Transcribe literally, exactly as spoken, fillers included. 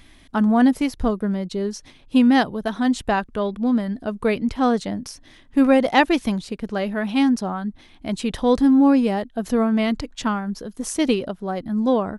On one of these pilgrimages, he met with a hunchbacked old woman of great intelligence, who read everything she could lay her hands on, and she told him more yet of the romantic charms of the city of light and lore,